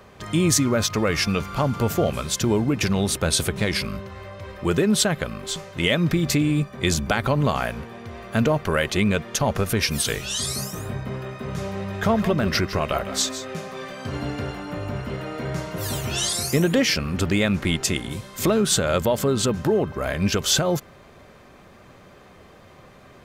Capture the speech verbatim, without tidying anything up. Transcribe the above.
Easy restoration of pump performance to original specification. Within seconds, the M P T is back online and operating at top efficiency. Complementary products. In addition to the M P T, Flowserve offers a broad range of self